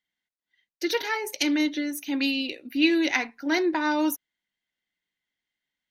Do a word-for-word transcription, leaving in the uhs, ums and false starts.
Digitized images can be viewed at Glenbow's